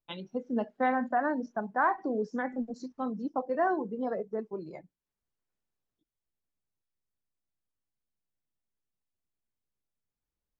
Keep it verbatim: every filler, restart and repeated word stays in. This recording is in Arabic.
يعني تحس انك فعلا فعلا استمتعت وسمعت موسيقى نظيفة كده والدنيا بقت زي الفل يعني.